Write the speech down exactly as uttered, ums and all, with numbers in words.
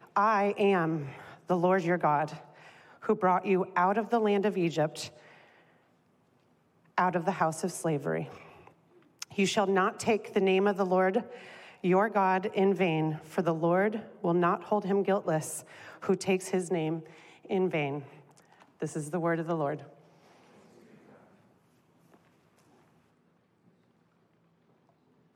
I am the Lord your God, who brought you out of the land of Egypt, out of the house of slavery. You shall not take the name of the Lord your God in vain, for the Lord will not hold him guiltless who takes his name in vain. This is the word of the Lord.